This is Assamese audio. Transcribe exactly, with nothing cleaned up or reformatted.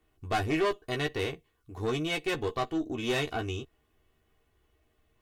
বাহিৰত এনেতে ঘৈণীয়েকে বঁটাটো উলিয়াই আনি